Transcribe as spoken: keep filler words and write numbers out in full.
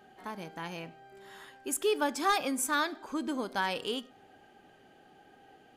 रहता है। इसकी वजह इंसान खुद होता है। एक